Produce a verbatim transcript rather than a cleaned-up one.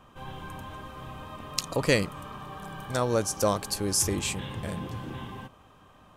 Okay, now let's dock to a station and